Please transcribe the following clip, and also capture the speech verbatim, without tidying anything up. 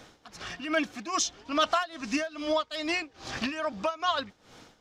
اللي ما نفذوش المطالب ديال المواطنين اللي ربما